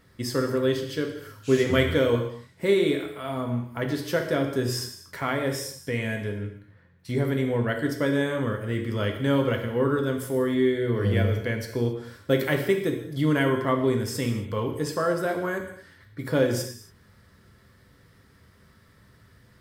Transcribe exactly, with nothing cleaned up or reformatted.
sort of relationship where they might go, hey, um, I just checked out this Caius band, and do you have any more records by them? Or they'd be like, no, but I can order them for you. Or, mm. yeah, this band's cool. Like, I think that you and I were probably in the same boat as far as that went, because